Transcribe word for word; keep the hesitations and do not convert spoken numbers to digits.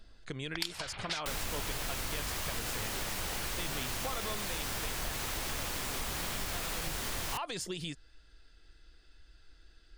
community has come out and spoken against Kevin Samuels. They've made fun of him. They've made Obviously, he's